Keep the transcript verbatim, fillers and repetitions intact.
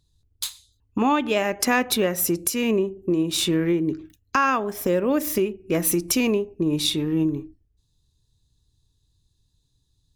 Moja ya tatu ya sitini ni ishirini, au theluthi ya sitini ni ishirini.